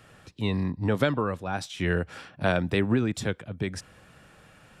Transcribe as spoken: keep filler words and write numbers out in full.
In November of last year, um, they really took a big